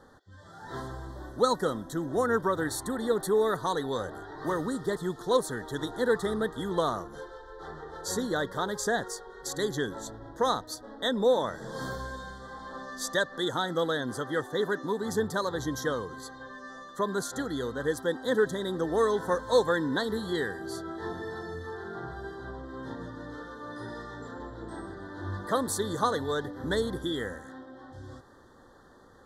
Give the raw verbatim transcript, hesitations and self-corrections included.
Welcome to Warner Brothers Studio Tour Hollywood, where we get you closer to the entertainment you love. See iconic sets, stages, props, and more. Step behind the lens of your favorite movies and television shows from the studio that has been entertaining the world for over ninety years. Come see Hollywood made here.